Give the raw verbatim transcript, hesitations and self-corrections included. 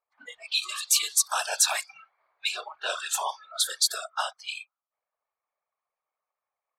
Energieeffizienz beider Zeiten. Mehr unter Reformen-Fenster A T.